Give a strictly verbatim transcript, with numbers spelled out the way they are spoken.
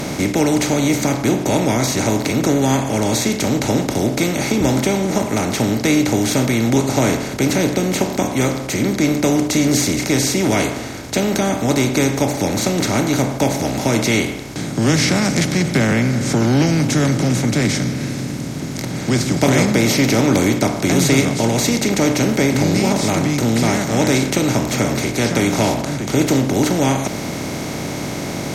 而布魯塞爾發表講話時候警告話，俄羅斯總統普京希望將烏克蘭從地圖上邊抹去，並且係敦促北約轉變到戰時嘅思維，增加我哋嘅國防生產以及國防開支。Russia is preparing for long-term confrontation. 北約秘書長呂特表示，俄羅斯正在準備同烏克蘭同埋我哋進行長期嘅對抗。佢仲補充話，